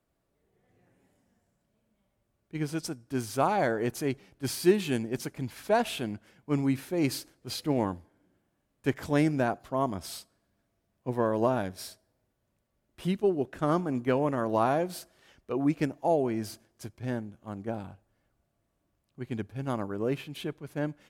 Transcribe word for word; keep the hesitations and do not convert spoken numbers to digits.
Because it's a desire, it's a decision, it's a confession when we face the storm to claim that promise over our lives. People will come and go in our lives, but we can always depend on God. We can depend on a relationship with Him.